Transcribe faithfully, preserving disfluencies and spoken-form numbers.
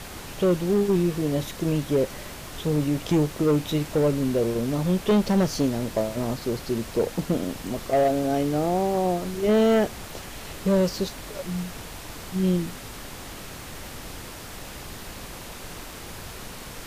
とはどういうふうな仕組みでそういう記憶が移り変わるんだろうな。本当に魂なのかな、そうすると。わからないなぁ。ねえ。いや、そしたら、うん。